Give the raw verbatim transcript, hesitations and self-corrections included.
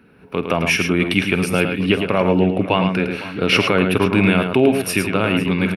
там щодо яких, я не знаю, як правило, окупанти шукають родини атовців, да, і до них